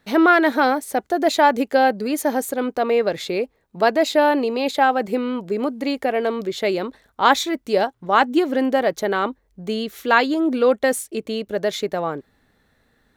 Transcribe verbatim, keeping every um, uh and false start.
रेहमानः सप्तदशाधिक द्विसहस्रं तमे वर्षे वदश निमेशावधिं विमुद्रीकरणं विषयम् आश्रित्य वाद्यवृन्द रचनां दि फ्लैयिङ्ग् लोटस् इति प्रदर्शितवान्।